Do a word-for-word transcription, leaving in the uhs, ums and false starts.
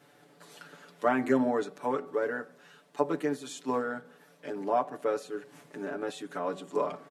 Brian Gilmore is a poet, writer, public interest lawyer, and law professor in the M S U College of Law.